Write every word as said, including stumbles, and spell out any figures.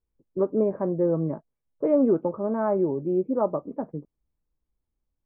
รถเมล์คันเดิมเนี่ยก็ยังอยู่ตรงข้างหน้าอยู่ดีที่เราแบบไม่ตัดสิน